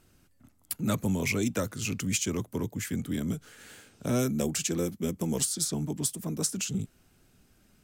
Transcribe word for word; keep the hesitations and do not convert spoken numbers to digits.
na Pomorze. I tak, rzeczywiście rok po roku świętujemy. Nauczyciele pomorscy są po prostu fantastyczni.